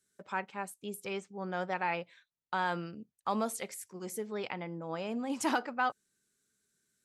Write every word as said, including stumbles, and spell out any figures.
the podcast these days will know that I um, almost exclusively and annoyingly talk about